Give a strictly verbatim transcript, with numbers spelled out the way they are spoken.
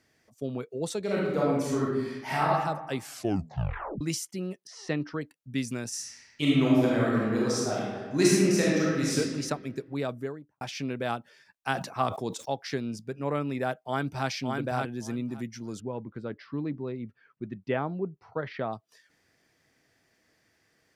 We're also going to be going through how to have a listing-centric business in North American real estate. Listing-centric is certainly something that we are very passionate about at Harcourts Auctions, but not only that, I'm passionate I'm about it as an individual as well, because I truly believe with the downward pressure